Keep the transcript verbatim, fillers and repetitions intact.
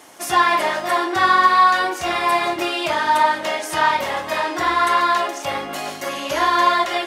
Side of the mountain, the other side of the mountain, the other